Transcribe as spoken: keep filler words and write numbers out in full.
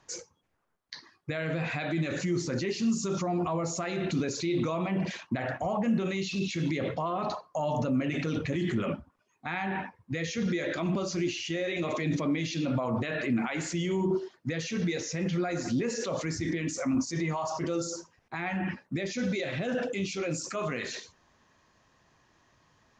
There have been a few suggestions from our side to the state government that organ donation should be a part of the medical curriculum. And there should be a compulsory sharing of information about death in I C U. There should be a centralized list of recipients among city hospitals. And there should be a health insurance coverage